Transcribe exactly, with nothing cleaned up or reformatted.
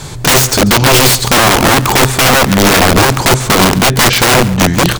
Test d'enregistreur microphone numéro microphone détachable du virtuel.